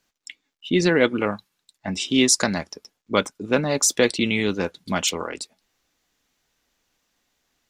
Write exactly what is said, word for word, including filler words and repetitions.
He's a regular, and he is connected, but then I expect you knew that much already.